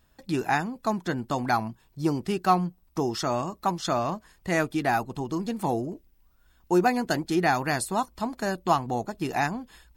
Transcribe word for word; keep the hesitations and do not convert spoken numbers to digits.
Dự án công trình tồn động dừng thi công trụ sở, công sở theo chỉ đạo của Thủ tướng Chính phủ. Ủy ban nhân dân tỉnh chỉ đạo rà soát thống kê toàn bộ các dự án